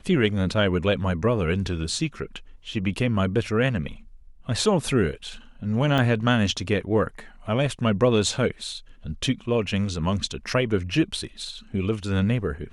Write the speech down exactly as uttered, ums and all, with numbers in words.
Fearing that I would let my brother into the secret, she became my bitter enemy. I saw through it, and when I had managed to get work, I left my brother's house and took lodgings amongst a tribe of gypsies who lived in the neighbourhood.